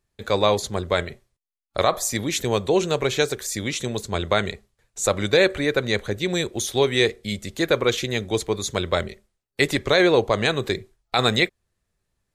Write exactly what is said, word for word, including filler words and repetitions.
Николау с мольбами. Раб Всевышнего должен обращаться к Всевышнему с мольбами, соблюдая при этом необходимые условия и этикет обращения к Господу с мольбами. Эти правила упомянуты, а на некоторых